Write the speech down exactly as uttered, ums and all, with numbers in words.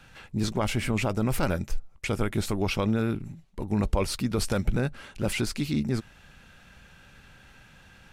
nie zgłasza się żaden oferent. Przetarg jest ogłoszony, ogólnopolski, dostępny dla wszystkich i nie